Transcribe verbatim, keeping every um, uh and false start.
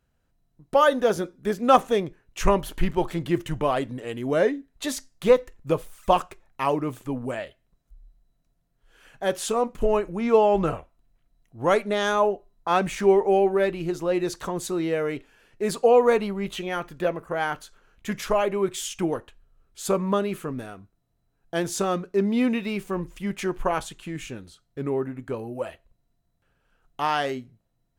Biden doesn't, there's nothing Trump's people can give to Biden anyway. Just get the fuck out of the way. At some point, we all know. Right now, I'm sure already his latest consigliere is already reaching out to Democrats to try to extort some money from them and some immunity from future prosecutions in order to go away. I